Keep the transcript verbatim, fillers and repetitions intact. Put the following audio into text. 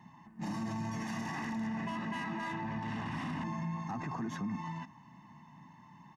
आंखें खोलो सोनू।